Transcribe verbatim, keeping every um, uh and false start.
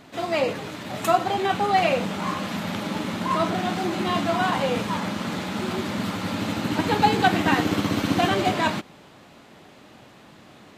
Ito eh. Sobra na to eh. Sobra na itong ginagawa eh. At saan ba yung kapitan? Barangay Cap.